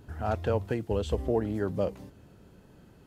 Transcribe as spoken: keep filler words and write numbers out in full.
I tell people it's a forty year boat.